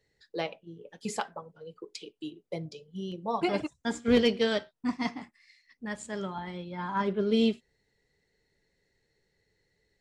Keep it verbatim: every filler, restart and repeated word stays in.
like akisat bang bang ikut tape bending he more. That's really good. That's a lot. Yeah, I believe